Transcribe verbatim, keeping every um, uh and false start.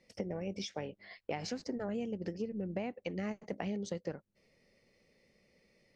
شفت النوعية دي شوية، يعني شفت النوعية اللي بتغير من باب إنها تبقى هي المسيطرة.